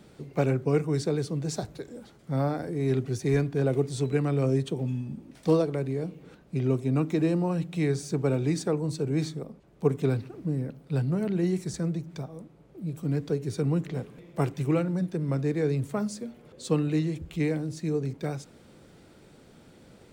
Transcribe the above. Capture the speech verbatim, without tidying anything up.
para el Poder Judicial es un desastre. ¿Ah? Y el presidente de la Corte Suprema lo ha dicho con toda claridad. Y lo que no queremos es que se paralice algún servicio, porque las, mira, las nuevas leyes que se han dictado, y con esto hay que ser muy claro, particularmente en materia de infancia, son leyes que han sido dictadas